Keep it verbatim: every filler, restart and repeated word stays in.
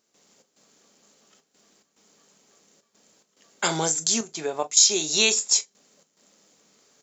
а мозги у тебя вообще есть